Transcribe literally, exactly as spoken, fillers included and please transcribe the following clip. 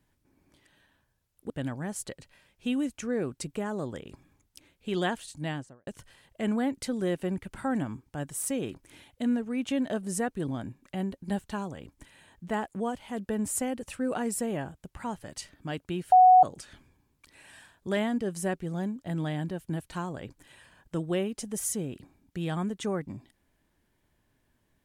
Been arrested, he withdrew to Galilee. He left Nazareth and went to live in Capernaum by the sea, in the region of Zebulun and Naphtali, that what had been said through Isaiah the prophet might be fulfilled. Land of Zebulun and land of Naphtali, the way to the sea, beyond the Jordan,